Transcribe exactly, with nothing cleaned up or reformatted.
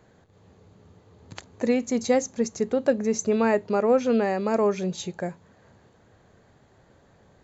третья часть проституток где снимает мороженое мороженщика